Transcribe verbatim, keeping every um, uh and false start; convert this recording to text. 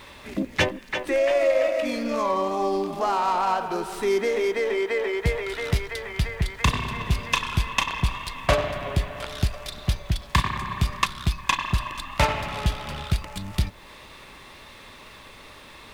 Taking over the city.